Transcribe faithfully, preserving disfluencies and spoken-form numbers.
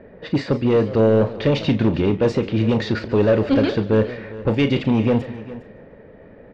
Przeszli sobie do części drugiej, bez jakichś większych spoilerów, mhm. tak żeby powiedzieć mniej więcej